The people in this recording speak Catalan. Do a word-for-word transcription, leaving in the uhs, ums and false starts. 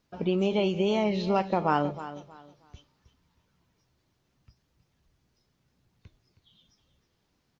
La primera idea és la que val.